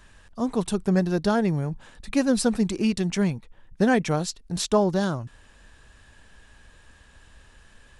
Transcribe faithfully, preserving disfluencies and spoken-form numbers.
Uncle took them into the dining room to give them something to eat and drink. Then I dressed and stole down.